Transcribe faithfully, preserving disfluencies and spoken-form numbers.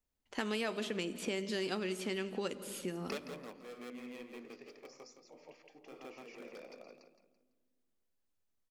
他们要不是没签证，要不是签证过期了。Dennoch, mir, mir, mir, mir ist echt was, das auf, auf total Schwierigkeit.